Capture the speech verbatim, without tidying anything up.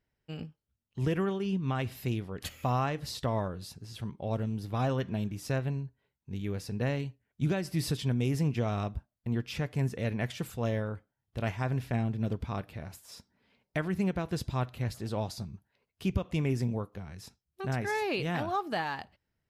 Mm. Literally my favorite. Five stars. This is from Autumn's Violet ninety-seven in the U S A. You guys do such an amazing job, and your check-ins add an extra flair that I haven't found in other podcasts. Everything about this podcast is awesome. Keep up the amazing work, guys. That's nice. Great. Yeah. I love that.